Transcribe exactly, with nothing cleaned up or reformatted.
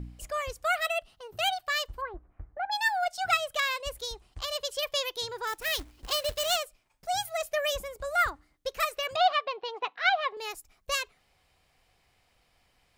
Score is four hundred thirty-five points. Let me know what you guys got on this game, and if it's your favorite game of all time. And if it is, please list the reasons below, because there may have been things that I have missed that